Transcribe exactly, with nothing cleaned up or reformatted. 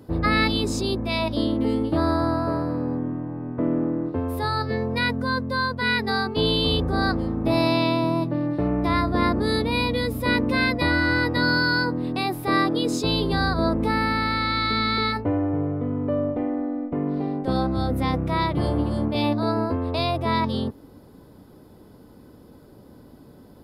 愛しているよ。そんな言葉飲み込んで戯れる魚の餌にしようか。遠ざかる夢を描いて